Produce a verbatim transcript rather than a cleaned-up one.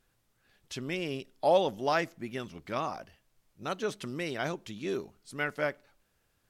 To me, all of life begins with God. Not just to me, I hope to you. As a matter of fact,